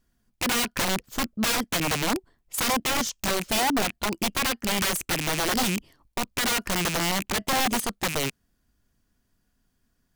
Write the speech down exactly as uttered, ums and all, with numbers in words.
Uttarakhand football ತಂಡವು Santosh trophy ಮತ್ತು ಇತರ ಕ್ರೀಡಾ ಸ್ಪರ್ಧೆಗಳಲ್ಲಿ ಉತ್ತರಾಖಂಡವನ್ನು ಪ್ರತಿನಿಧಿಸುತ್ತದೆ.